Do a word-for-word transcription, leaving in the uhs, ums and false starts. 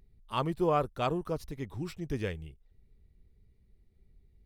আমি তো আর কারুর কাছ থেকে ঘুষ নিতে যাইনি।